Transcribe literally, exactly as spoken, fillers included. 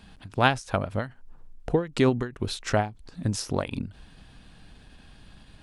At last, however, poor Gilbert was trapped and slain.